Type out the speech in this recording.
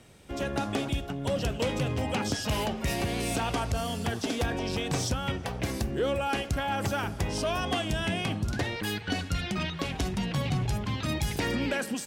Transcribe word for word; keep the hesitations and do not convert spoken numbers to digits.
É da Benita, hoje a noite é do garçom. Sabadão não é dia de gente santa. Eu lá em casa, só amanhã, hein? dez por cento